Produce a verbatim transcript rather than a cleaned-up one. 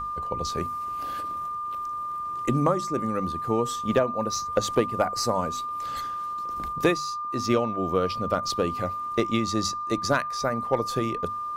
Quality. In most living rooms, of course, you don't want a, a speaker that size. This is the on-wall version of that speaker. It uses exact same quality of